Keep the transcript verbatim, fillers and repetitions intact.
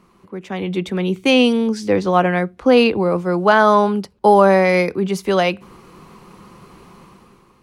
we're trying to do too many things, there's a lot on our plate, we're overwhelmed, or we just feel like